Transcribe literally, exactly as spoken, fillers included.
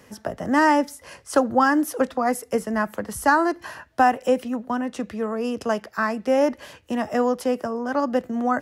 by the knives. So once or twice is enough for the salad. But if you wanted to puree it like I did, you know, it will take a little bit more